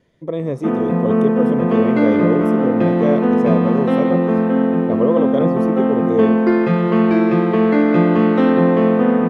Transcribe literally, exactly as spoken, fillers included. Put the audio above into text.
Siempre necesito y cualquier persona que venga y lo use, permanezca, o sea, luego de usarla, la vuelvo a colocar en su sitio porque